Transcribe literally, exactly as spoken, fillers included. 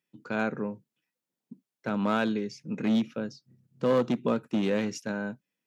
un carro, tamales, rifas, todo tipo de actividades está